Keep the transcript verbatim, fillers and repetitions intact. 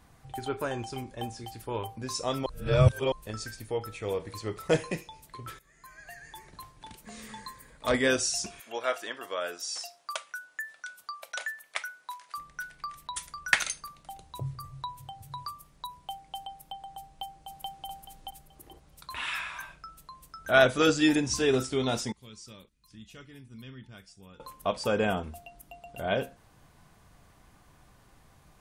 Because we're playing some N sixty-four. This unmodded yeah. N sixty-four controller because we're playing. I guess we'll have to improvise. Alright, for those of you who didn't see, let's do a nice and close up. So you chuck it into the memory pack slot, upside down. Alright?